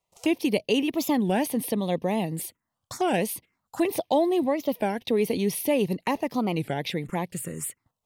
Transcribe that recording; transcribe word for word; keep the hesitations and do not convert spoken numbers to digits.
fifty to eighty percent less than similar brands. Plus, Quince only works with factories that use safe and ethical manufacturing practices.